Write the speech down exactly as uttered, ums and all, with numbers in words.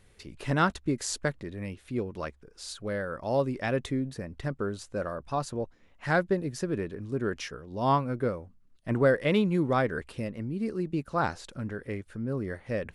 cannot be expected in a field like this, where all the attitudes and tempers that are possible have been exhibited in literature long ago, and where any new writer can immediately be classed under a familiar head